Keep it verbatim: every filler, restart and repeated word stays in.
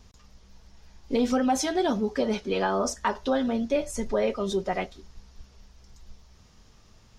La información de los buques desplegados actualmente se puede consultar aquí.